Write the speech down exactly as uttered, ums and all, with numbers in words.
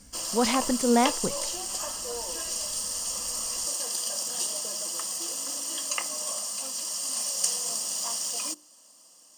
What happened to Lampwick?